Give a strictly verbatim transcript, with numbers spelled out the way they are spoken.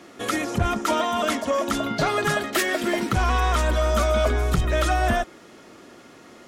Disappoint, coming and keeping calm.